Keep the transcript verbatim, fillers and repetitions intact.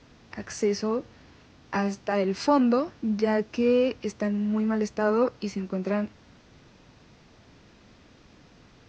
acceso hasta el fondo, ya que están en muy mal estado y se encuentran